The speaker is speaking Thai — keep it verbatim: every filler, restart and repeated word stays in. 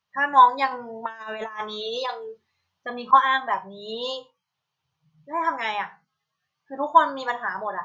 ถ้าน้องยังมาเวลานี้ยังจะมีข้ออ้างแบบนี้จะให้ทำไงอะคือทุกคนมีปัญหาหมดอะ